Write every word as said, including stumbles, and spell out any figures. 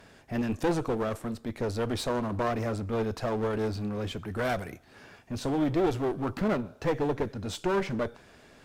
And then physical reference, because every cell in our body has the ability to tell where it is in relationship to gravity. And so what we do is we're, we're kind of take a look at the distortion, but